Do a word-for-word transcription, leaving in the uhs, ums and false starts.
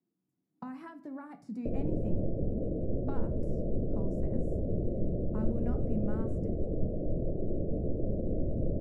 I have the right to do anything, but, Paul says, I will not be mastered.